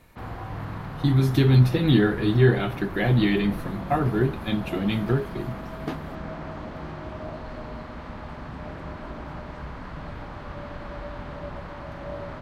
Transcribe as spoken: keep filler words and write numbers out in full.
He was given tenure a year after graduating from Harvard and joining Berkeley.